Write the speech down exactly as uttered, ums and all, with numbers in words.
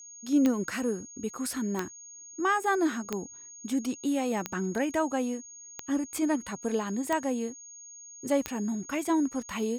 गिनो ओंखारो बेखौ सान्ना, मा जानो हागौ जुदि ए.आइ.आ बांद्राय दावगायो आरो थिरांथाफोर लानो जागायो, जायफ्रा नंखाय जाउनफोर थायो।